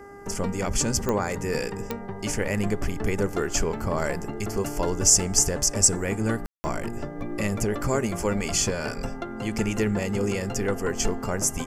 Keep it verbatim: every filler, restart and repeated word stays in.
From the options provided, if you're adding a prepaid or virtual card, it will follow the same steps as a regular card. Enter card information. You can either manually enter your virtual card's